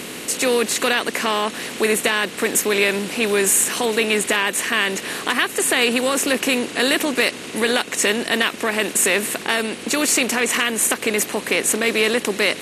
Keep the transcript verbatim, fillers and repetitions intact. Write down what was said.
George got out the car with his dad, Prince William. He was holding his dad's hand. I have to say he was looking a little bit reluctant and apprehensive. Um, George seemed to have his hands stuck in his pocket, so maybe a little bit